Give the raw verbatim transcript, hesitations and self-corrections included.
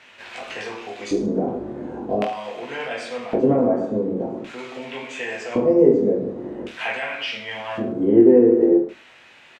계속 보고 있습니다. 어, 오늘 말씀은 마지막 말씀입니다. 그 공동체에서 행해지는 가장 중요한 예배에 대해